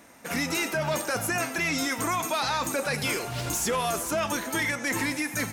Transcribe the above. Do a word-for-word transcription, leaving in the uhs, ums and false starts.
Кредита в автоцентре Европа Автотагил. Все о самых выгодных кредитных